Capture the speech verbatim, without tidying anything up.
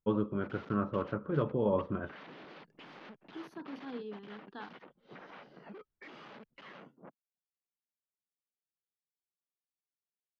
uso come persona social, poi dopo ho smesso. Stessa cosa io in realtà.